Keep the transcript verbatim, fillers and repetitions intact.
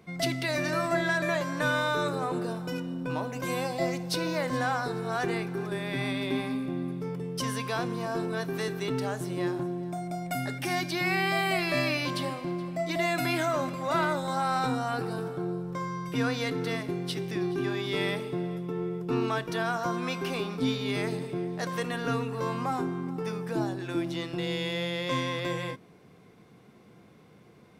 Chitadu la no nanga, Mountage chiela areque. Chizagamia at the Tazia. A cajijo, you didn't be home. Pioyete, chitu pioye. Madame Kenji, at the Nalongoma, Duga Lujene.